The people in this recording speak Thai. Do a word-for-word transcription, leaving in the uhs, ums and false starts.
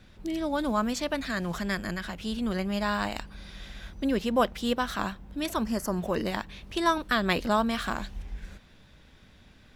ไม่รู้ว่าหนูว่าไม่ใช่ปัญหาหนูขนาดนั้นนะคะพี่ที่หนูเล่นไม่ได้อะมันอยู่ที่บทพี่ปะคะไม่สมเหตุสมผลเลยอะพี่ลองอ่านใหม่อีกรอบไหมคะ